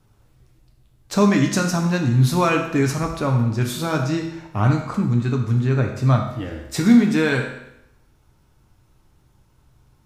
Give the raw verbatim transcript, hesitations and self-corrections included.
처음에 이천삼 년 인수할 때 산업자원 문제를 수사하지 않은 큰 문제도 문제가 있지만 예. 지금 이제